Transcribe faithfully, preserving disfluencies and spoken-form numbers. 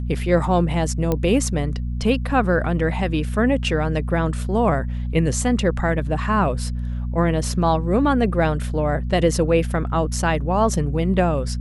If your home has no basement, take cover under heavy furniture on the ground floor in the center part of the house, or in a small room on the ground floor that is away from outside walls and windows.